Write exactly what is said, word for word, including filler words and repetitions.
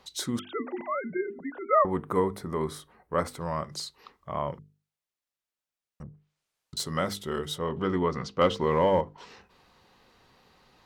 too minded because I would go to those restaurants um, semester, so it really wasn't special at all.